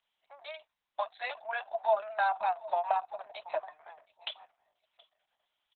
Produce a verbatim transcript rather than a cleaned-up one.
ndị otu egwuregwu bọọlụ na-agba nke ọma bụ ndị Cameroon.